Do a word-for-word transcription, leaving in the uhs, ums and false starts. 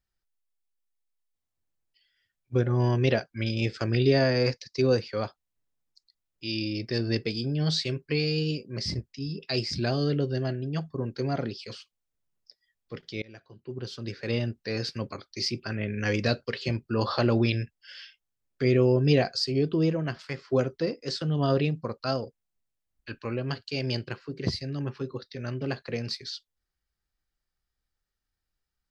Bueno, mira, mi familia es testigo de Jehová y desde pequeño siempre me sentí aislado de los demás niños por un tema religioso, porque las costumbres son diferentes, no participan en Navidad, por ejemplo, Halloween, pero mira, si yo tuviera una fe fuerte, eso no me habría importado. El problema es que mientras fui creciendo me fui cuestionando las creencias.